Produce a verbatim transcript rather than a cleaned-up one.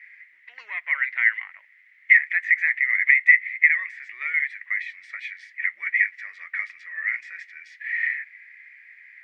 blew up our entire model. Yeah, that's exactly right. I mean, it, did, it answers loads of questions such as, you know, were Neanderthals our cousins or our ancestors?